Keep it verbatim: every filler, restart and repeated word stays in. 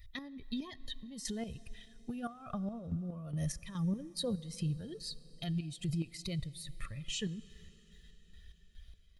And yet, Miss Lake, we are all more or less cowards or deceivers, at least to the extent of suppression.